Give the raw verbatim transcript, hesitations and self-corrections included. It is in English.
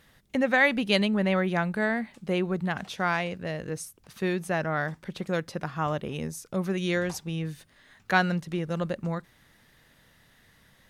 In the very beginning, when they were younger, they would not try the this foods that are particular to the holidays. Over the years, we've gotten them to be a little bit more.